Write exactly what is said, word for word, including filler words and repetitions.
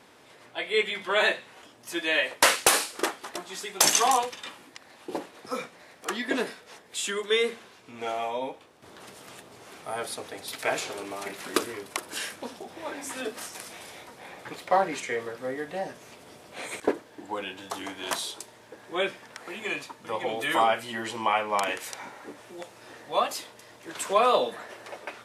I gave you bread today. Why'd you sleep in the trunk? Are you gonna shoot me? No. I have something special in mind for you. What is this? It's party streamer for your death. What did to do this? What? What are you gonna, what the are you whole gonna do? five years of my life. What? You're twelve.